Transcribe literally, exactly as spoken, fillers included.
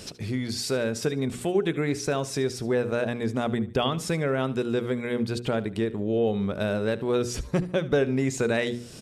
who's uh, sitting in four degrees Celsius weather and has now been dancing around the living room just trying to get warm. Uh, that was Bernice. And hey,